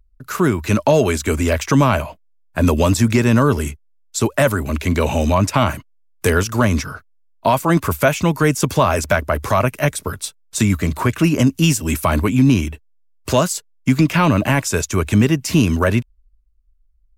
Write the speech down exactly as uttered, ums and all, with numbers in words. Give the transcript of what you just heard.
Your crew can always go the extra mile, and the ones who get in early so everyone can go home on time. There's Grainger, offering professional-grade supplies backed by product experts so you can quickly and easily find what you need. Plus, you can count on access to a committed team ready to